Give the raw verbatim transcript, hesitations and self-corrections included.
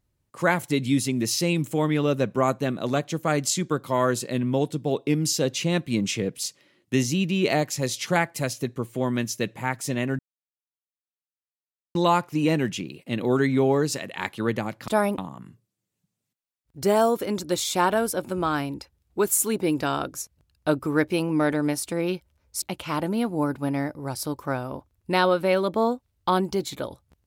Crafted using the same formula that brought them electrified supercars and multiple IMSA championships, the Z D X has track-tested performance that packs an energy. Unlock the energy and order yours at Acura dot com. Starring. Delve into the shadows of the mind with Sleeping Dogs, a gripping murder mystery. Academy Award winner Russell Crowe. Now available on digital.